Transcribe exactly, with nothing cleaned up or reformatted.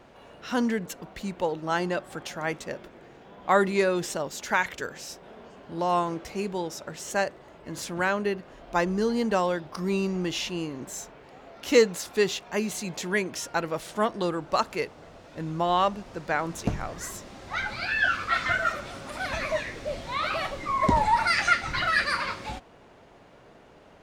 Hundreds of people line up for Tri-Tip. R D O sells tractors. Long tables are set and surrounded by million-dollar green machines. Kids fish icy drinks out of a front-loader bucket and mob the bouncy house.